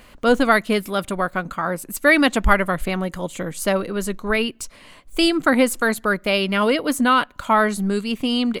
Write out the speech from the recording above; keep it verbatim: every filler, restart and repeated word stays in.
Both of our kids love to work on cars. It's very much a part of our family culture. So it was a great theme for his first birthday. Now, it was not Cars movie themed.